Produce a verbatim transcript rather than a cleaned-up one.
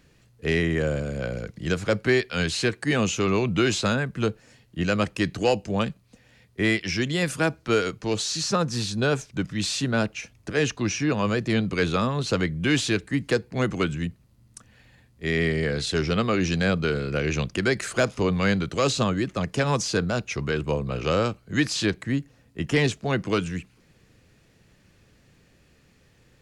Et euh, il a frappé un circuit en solo, deux simples. Il a marqué trois points. Et Julien frappe pour six cent dix-neuf depuis six matchs. treize coups sûrs en vingt et une présences, avec deux circuits, quatre points produits. Et ce jeune homme originaire de la région de Québec frappe pour une moyenne de trois cent huit en quarante-sept matchs au baseball majeur, huit circuits et quinze points produits.